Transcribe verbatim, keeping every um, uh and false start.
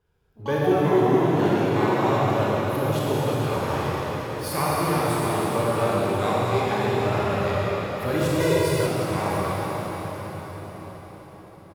بیت المعمور میں مقام پر فرشتوں کا دھاوا ہے، ساتویں آسمان پر درگاہ کے اہل برابر ہے، فرشتے اس کا دھاوا